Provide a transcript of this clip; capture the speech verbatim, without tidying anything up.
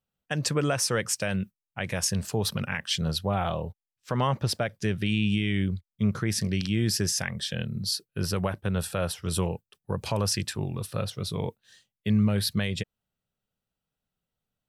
and to a lesser extent, I guess, enforcement action as well. From our perspective, the E U increasingly uses sanctions as a weapon of first resort or a policy tool of first resort in most major